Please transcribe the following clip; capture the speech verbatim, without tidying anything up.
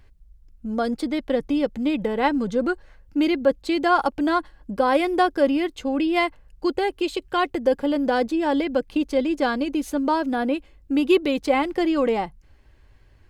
मंच दे प्रति अपने डरै मूजब मेरे बच्चे दा अपना गायन दा करियर छोड़ियै कुतै किश घट्ट दखलअंदाजी आह्‌ले बक्खी चली जाने दी संभावना ने मिगी बेचैन करी ओड़ेआ ऐ।